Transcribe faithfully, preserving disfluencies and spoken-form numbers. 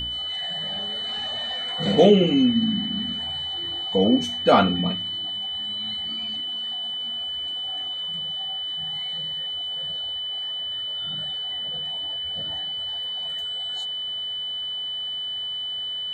Boom! Goes Dynamite.